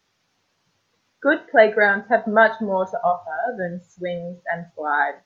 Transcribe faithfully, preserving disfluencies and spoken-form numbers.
Good playgrounds have much more to offer than swings and slides.